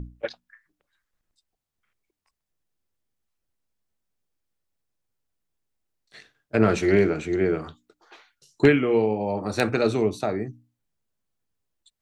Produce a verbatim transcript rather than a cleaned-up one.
Eh no, ci credo, ci credo. Quello, ma sempre da solo stavi?